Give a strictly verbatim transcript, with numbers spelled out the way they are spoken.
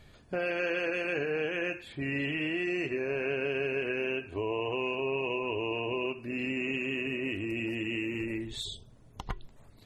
et vobis.